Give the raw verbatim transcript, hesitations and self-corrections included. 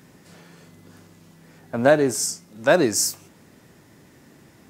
And that is, that is